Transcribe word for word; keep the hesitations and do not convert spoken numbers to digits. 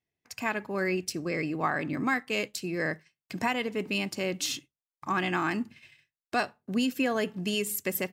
category to where you are in your market, to your competitive advantage, on and on. But we feel like these specific